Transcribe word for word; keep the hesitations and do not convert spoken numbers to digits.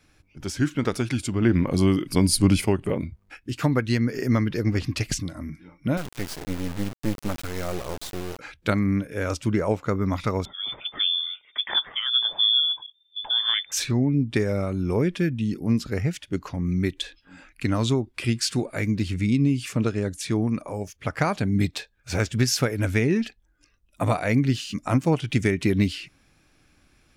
Das hilft mir tatsächlich zu überleben, also sonst würde ich verrückt werden. Ich komme bei dir immer mit irgendwelchen Texten an, ja. Ne? Du legst irgendwie Bildmaterial aus, so. Dann äh, hast du die Aufgabe, mach daraus Aktion der Leute, die unsere Hefte bekommen, mit. Genauso kriegst du eigentlich wenig von der Reaktion auf Plakate mit. Das heißt, du bist zwar in der Welt, aber eigentlich antwortet die Welt dir nicht.